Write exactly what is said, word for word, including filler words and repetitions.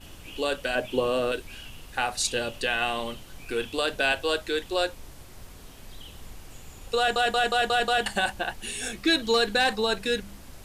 Blood, bad blood. Half step down. Good blood, bad blood, good blood. Blood, blood, blood, blood, blood, blood. Good blood, bad blood, good